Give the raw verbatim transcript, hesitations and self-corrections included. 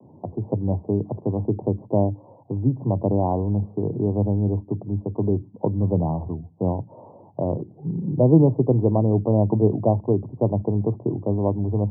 asi sedne si a třeba si přečte víc materiálu, než je veřejně dostupných jakoby od novinářů. Jo. Nevím, jestli ten Zeman je úplně jakoby ukázkový příklad, na kterým to chci ukazovat. Můžeme